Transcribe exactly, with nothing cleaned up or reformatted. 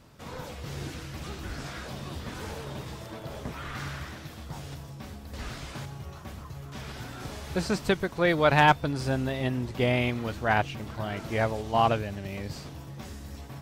This is typically what happens in the end game with Ratchet and Clank. You have a lot of enemies.